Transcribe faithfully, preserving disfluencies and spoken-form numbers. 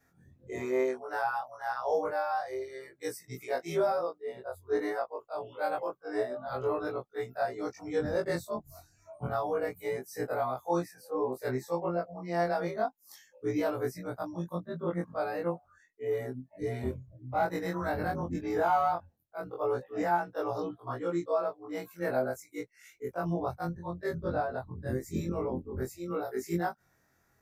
eh, una, una obra eh, bien significativa, donde la Subdere aporta un gran aporte de alrededor de los treinta y ocho millones de pesos, una obra que se trabajó y se socializó con la comunidad de La Vega. Hoy día los vecinos están muy contentos porque este paradero eh, eh, va a tener una gran utilidad tanto para los estudiantes, los adultos mayores y toda la comunidad en general. Así que estamos bastante contentos, la, la Junta de Vecinos, los, los vecinos, las vecinas,